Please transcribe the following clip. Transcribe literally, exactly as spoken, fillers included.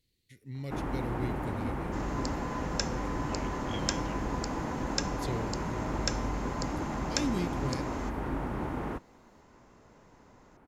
much better week than I did. So my week went